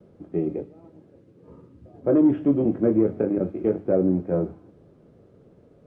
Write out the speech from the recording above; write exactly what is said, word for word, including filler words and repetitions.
véget. Ha nem is tudunk megérteni az értelmünkkel,